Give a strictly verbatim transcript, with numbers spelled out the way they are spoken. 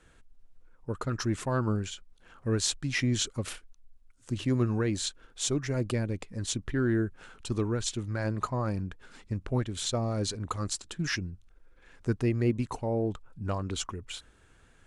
or country farmers, are a species of the human race so gigantic and superior to the rest of mankind in point of size and constitution that they may be called nondescripts.